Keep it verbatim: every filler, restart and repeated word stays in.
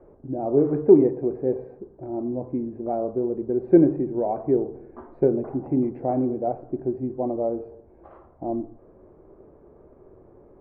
No, we're, we're still yet to assess um, Lockie's availability, but as soon as he's right, he'll certainly continue training with us because he's one of those um,